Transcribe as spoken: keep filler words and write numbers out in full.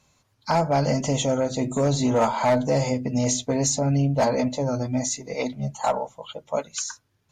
اول انتشارات گازی را هر دهه به نصف برسانیم در امتداد مسیر علمی توافق پاریس.